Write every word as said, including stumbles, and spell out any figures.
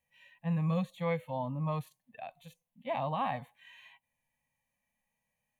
and the most joyful and the most uh, just, yeah, alive.